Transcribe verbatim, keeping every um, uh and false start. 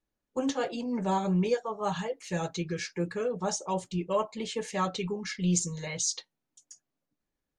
Unter ihnen waren mehrere halbfertige Stücke, was auf die örtliche Fertigung schließen lässt.